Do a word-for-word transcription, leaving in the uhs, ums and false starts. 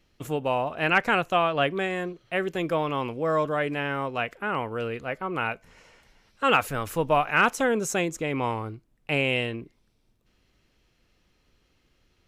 football, and I kind of thought, like, man, everything going on in the world right now, like, I don't really, like, I'm not, I'm not feeling football. And I turned the Saints game on, and